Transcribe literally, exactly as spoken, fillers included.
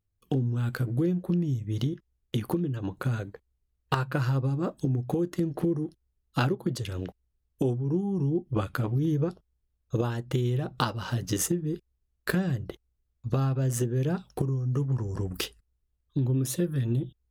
omu mwaka gw'enkumi ibiri ikumi na mukaaga akahababa omu kooti enkuru arikugira ngu oburuuru bakabwiba bateera abahagizi be kandi babazibira kuronda oburuuru bwe. Ngu Museveni